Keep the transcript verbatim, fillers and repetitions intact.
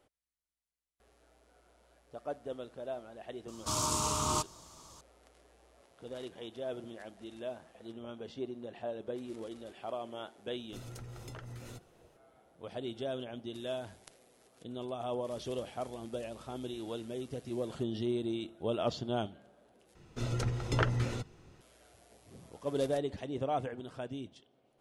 تقدم الكلام على حديث النعمان كذلك حديث جابر بن عبد الله حديث النعمان بشير إن الحلال بين وإن الحرام بين، وحديث جابر بن عبد الله إن الله ورسوله حرم بيع الخمر والميتة والخنزير والأصنام. وقبل ذلك حديث رافع بن خديج